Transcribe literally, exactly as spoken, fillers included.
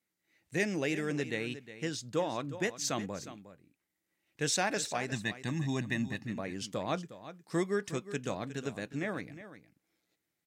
Then later in the day, his dog bit somebody. To satisfy the victim who had been bitten by his dog, Kruger took the dog to the veterinarian.